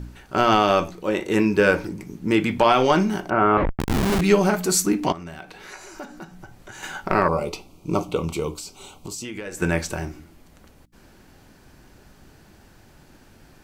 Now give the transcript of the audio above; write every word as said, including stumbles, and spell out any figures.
uh, and uh, maybe buy one. Uh, maybe you'll have to sleep on that. All right, enough dumb jokes. We'll see you guys the next time.